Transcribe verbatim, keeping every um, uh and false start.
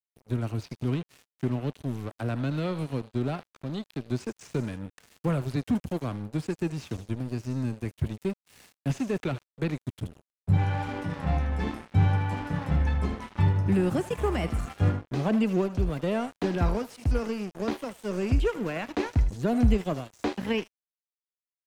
de la recyclerie que l'on retrouve à la manœuvre de la chronique de cette semaine. Voilà, vous avez tout le programme de cette édition du magazine d'actualité. Merci d'être là. Belle écoute. Le recyclomètre. Un rendez-vous hebdomadaire de la recyclerie ressourcerie Pureware, zone des Gravats. Ré.